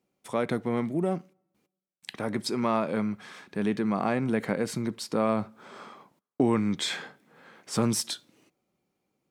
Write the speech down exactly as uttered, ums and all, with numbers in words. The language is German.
Freitag bei meinem Bruder. Da gibt es immer, ähm, der lädt immer ein, lecker Essen gibt es da. Und sonst